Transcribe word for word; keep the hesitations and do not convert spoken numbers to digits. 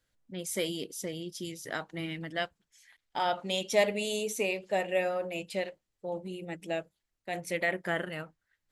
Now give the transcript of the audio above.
नहीं, सही सही चीज आपने, मतलब आप नेचर भी सेव कर रहे हो, नेचर को भी मतलब कंसिडर कर रहे हो।